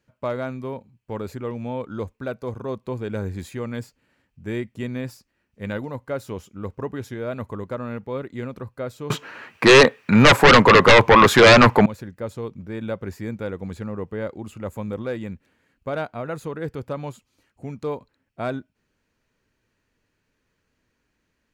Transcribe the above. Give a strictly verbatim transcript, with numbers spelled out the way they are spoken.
pagando, por decirlo de algún modo, los platos rotos de las decisiones de quienes, en algunos casos, los propios ciudadanos colocaron en el poder y en otros casos que no fueron colocados por los ciudadanos, como es el caso de la presidenta de la Comisión Europea, Ursula von der Leyen. Para hablar sobre esto estamos junto al